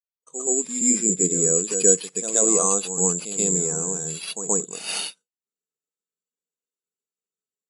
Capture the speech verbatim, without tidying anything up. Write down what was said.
Cold Fusion videos judged the Kelly Osbourne cameo as pointless.